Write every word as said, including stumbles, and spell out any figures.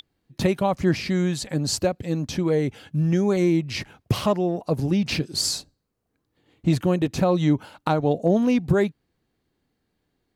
take off your shoes and step into a new age puddle of leeches. He's going to tell you, I will only break